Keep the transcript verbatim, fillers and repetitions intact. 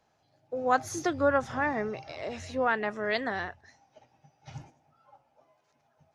What's the good of home if you are never in it?